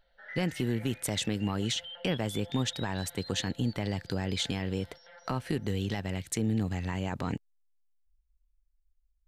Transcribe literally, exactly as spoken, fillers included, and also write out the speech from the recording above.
Rendkívül vicces még ma is, élvezzék most választékosan intellektuális nyelvét a Fürdői Levelek című novellájában.